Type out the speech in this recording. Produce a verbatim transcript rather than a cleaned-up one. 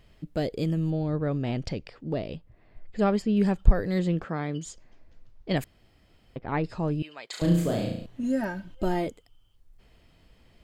but in a more romantic way. Because obviously you have partners in crimes in a... Like, I call you my twin flame. Yeah. But